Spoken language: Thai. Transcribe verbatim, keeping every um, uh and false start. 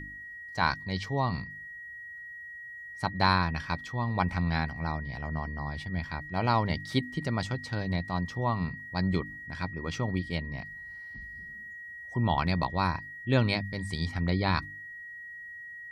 จากในช่วงสัปดาห์นะครับช่วงวันทำงานของเราเนี่ยเรานอนน้อยใช่ไหมครับแล้วเราเนี่ยคิดที่จะมาชดเชยในตอนช่วงวันหยุดนะครับหรือว่าช่วงวีคเอนด์เนี่ยคุณหมอเนี่ยบอกว่าเรื่องนี้เป็นสิ่งที่ทำได้ยาก